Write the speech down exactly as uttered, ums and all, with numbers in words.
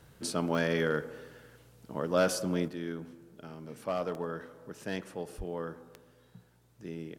in some way or or less than we do. Um, but Father, we're we're thankful for the